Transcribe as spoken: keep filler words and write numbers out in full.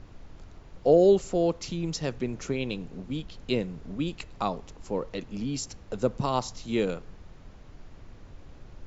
All four teams have been training week in, week out for at least the past year.